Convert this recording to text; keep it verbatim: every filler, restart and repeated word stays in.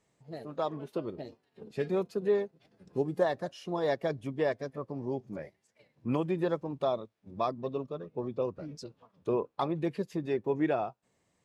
ওটা আমি বুঝতে পেরেছি। সেটি হচ্ছে যে কবিতা এক এক সময় এক এক যুগে এক এক রকম রূপ নেয়। নদী যেরকম তার বাক বদল করে, কবিতাও তাই। তো আমি দেখেছি যে কবিরা